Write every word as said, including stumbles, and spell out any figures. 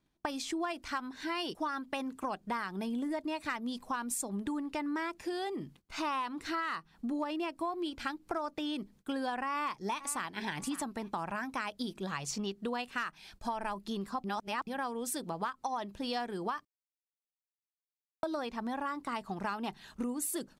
ไปช่วยทำให้ความเป็นกรดด่างในเลือดเนี่ยค่ะมีความสมดุลกันมากขึ้นแถมค่ะบ๊วยเนี่ยก็มีทั้งโปรตีนเกลือแร่และสารอาหารที่จำเป็นต่อร่างกายอีกหลายชนิดด้วยค่ะพอเรากินเข้าไปเนาะที่เรารู้สึกแบบว่าอ่อนเพลียหรือว่าก็เลยทำให้ร่างกายของเราเนี่ยรู้สึก